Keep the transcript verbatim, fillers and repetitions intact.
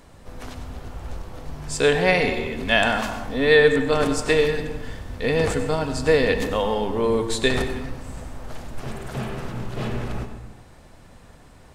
Said, hey, now, everybody's dead, everybody's dead, and O'Rourke's dead.